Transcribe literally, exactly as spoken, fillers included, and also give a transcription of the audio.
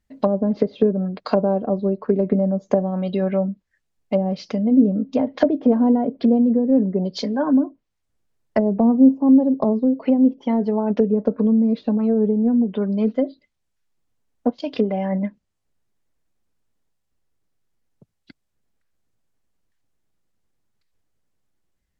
Bazen şaşırıyordum, bu kadar az uykuyla güne nasıl devam ediyorum. Veya işte ne bileyim. Ya tabii ki hala etkilerini görüyorum gün içinde ama e, bazı insanların az uykuya mı ihtiyacı vardır ya da bununla yaşamayı öğreniyor mudur nedir? O şekilde yani.